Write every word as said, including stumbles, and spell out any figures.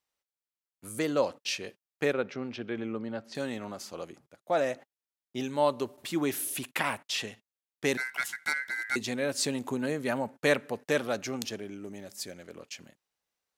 veloce per raggiungere l'illuminazione in una sola vita? Qual è il modo più efficace per le generazioni in cui noi viviamo per poter raggiungere l'illuminazione velocemente?